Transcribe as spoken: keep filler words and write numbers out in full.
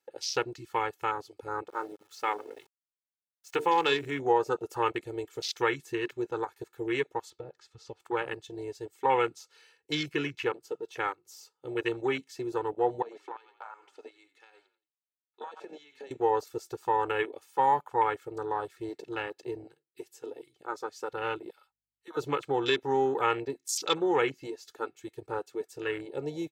a seventy-five thousand pounds annual salary. Stefano, who was at the time becoming frustrated with the lack of career prospects for software engineers in Florence, eagerly jumped at the chance, and within weeks he was on a one-way flight bound for the U K. Life in the U K was, for Stefano, a far cry from the life he'd led in Italy, as I said earlier. It was much more liberal, and it's a more atheist country compared to Italy, and the U